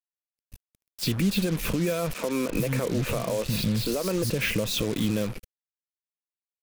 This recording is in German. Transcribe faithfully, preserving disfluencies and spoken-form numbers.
Sie bietet im Frühjahr vom Neckarufer aus, zusammen mit der Schlossruine.